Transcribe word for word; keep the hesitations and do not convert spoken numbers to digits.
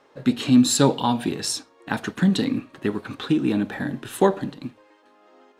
became so obvious after printing that they were completely unapparent before printing.